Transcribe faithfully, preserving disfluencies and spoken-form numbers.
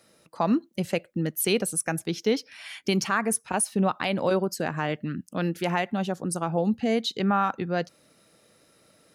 Com, Effekten mit C, das ist ganz wichtig, den Tagespass für nur ein Euro zu erhalten. Und wir halten euch auf unserer Homepage immer über